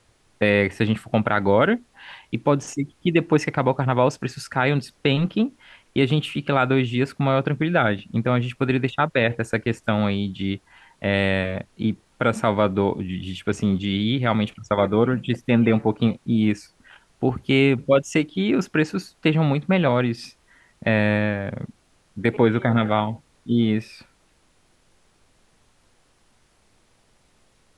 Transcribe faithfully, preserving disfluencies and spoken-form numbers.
é, se a gente for comprar agora. E pode ser que depois que acabar o carnaval os preços caiam, despenquem e a gente fique lá dois dias com maior tranquilidade. Então a gente poderia deixar aberta essa questão aí de é, ir para Salvador, de, de, tipo assim, de ir realmente para Salvador ou de estender um pouquinho isso. Porque pode ser que os preços estejam muito melhores é, depois do carnaval. Isso.